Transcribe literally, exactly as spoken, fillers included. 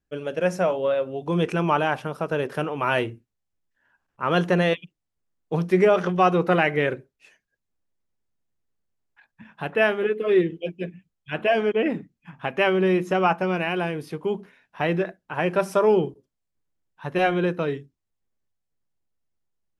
في المدرسة و- وجم يتلموا عليا عشان خاطر يتخانقوا معايا. عملت انا ايه؟ قمت جاي واخد بعض وطالع جاري. هتعمل ايه طيب انت؟ هتعمل ايه؟ هتعمل ايه؟ سبع تمن عيال هيمسكوك، هيد... هيكسروك. هتعمل ايه طيب؟